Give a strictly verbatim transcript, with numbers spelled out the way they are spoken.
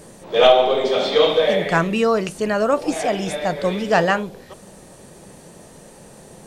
de la autorización de... En cambio, el senador oficialista Tommy Galán